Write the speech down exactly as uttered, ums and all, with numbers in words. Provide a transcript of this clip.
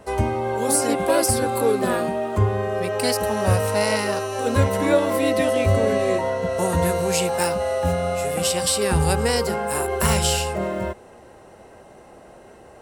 On sait pas ce qu'on a. Mais qu'est-ce qu'on va faire? On n'a plus envie de rigoler. Oh, ne bougez pas. Je vais chercher un remède à H.